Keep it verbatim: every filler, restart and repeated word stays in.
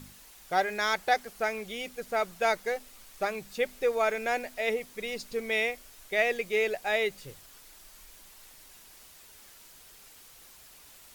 कर्नाटक सङ्गीत शब्दक संक्षिप्त वर्णन एहि पृष्ठमे कयल गेल अछि।